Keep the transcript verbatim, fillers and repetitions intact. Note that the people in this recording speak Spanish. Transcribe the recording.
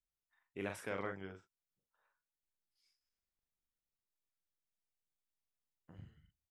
Y las carrangas.